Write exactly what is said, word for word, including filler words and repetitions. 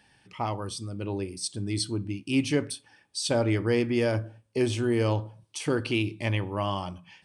powers in the Middle East. And these would be Egypt, Saudi Arabia, Israel, Turkey, and Iran.